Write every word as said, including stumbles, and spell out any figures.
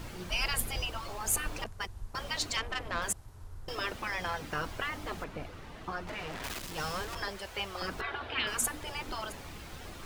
ಇದೇ ರಸ್ತೆಲಿರೋ ಹೊಸ ಕ್ಲಬ್ ಒಂದಷ್ಟು ಜನರನ್ನ ಮಾಡ್ಕೊಳ್ಳೋಣ ಅಂತ ಪ್ರಯತ್ನ ಪಟ್ಟೆ, ಆದ್ರೆ ಯಾರು ನನ್ನ ಜೊತೆ ಮಾತಾಡೋಕೆ ಆಸಕ್ತಿನೇ ತೋರಿಸ್